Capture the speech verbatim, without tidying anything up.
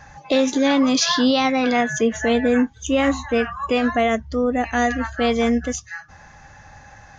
Es la energía de las diferencias de temperatura a diferentes